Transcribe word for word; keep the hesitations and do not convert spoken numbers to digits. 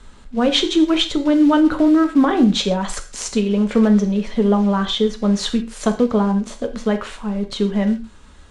"Why should you wish to win one corner of mine?" she asked, stealing from underneath her long lashes one sweet subtle glance that was like fire to him.